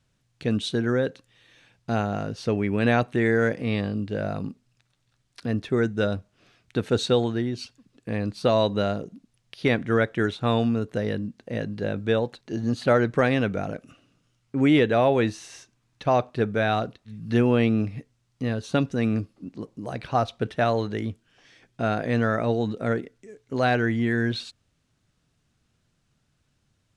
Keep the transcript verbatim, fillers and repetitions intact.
consider it. Uh, so we went out there and um, and toured the the facilities and saw the camp director's home that they had, had uh, built and started praying about it. We had always talked about doing, you know, something like hospitality uh, in our old, our latter years.